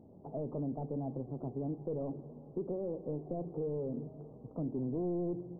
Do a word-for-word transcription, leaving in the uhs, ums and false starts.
he comentat en altres ocasions, però sí que és cert que els continguts